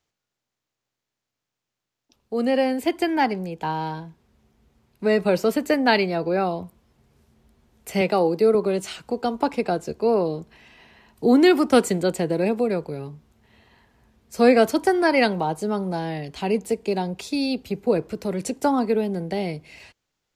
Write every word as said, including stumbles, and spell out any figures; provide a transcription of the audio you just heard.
오늘은 셋째 날입니다. 왜 벌써 셋째 날이냐고요? 제가 오디오록을 자꾸 깜빡해가지고 오늘부터 진짜 제대로 해보려고요. 저희가 첫째 날이랑 마지막 날 다리 찢기랑 키 비포 애프터를 측정하기로 했는데